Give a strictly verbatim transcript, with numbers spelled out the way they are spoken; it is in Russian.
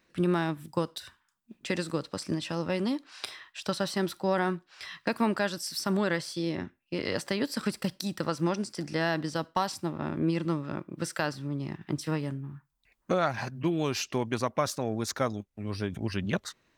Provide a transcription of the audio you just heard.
понимаю, в год, через год после начала войны, что совсем скоро. Как вам кажется, в самой России остаются хоть какие-то возможности для безопасного, мирного высказывания антивоенного? Думаю, что безопасного высказывания уже, уже нет.